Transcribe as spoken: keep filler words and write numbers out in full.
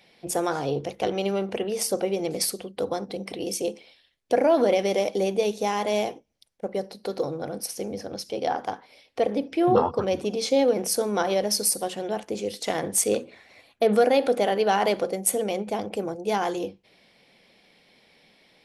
Senza mai, perché al minimo imprevisto poi viene messo tutto quanto in crisi. Però vorrei avere le idee chiare proprio a tutto tondo, non so se mi sono spiegata. Per di più, No, come ti dicevo, insomma, io adesso sto facendo arti circensi e vorrei poter arrivare potenzialmente anche ai mondiali.